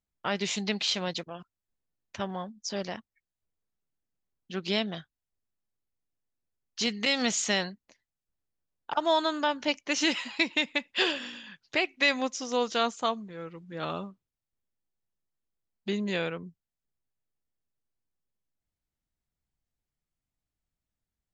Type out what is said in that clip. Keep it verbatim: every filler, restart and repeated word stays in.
Ay düşündüğüm kişi mi acaba? Tamam söyle. Rukiye mi? Ciddi misin? Ama onun ben pek de şey pek de mutsuz olacağını sanmıyorum ya. Bilmiyorum.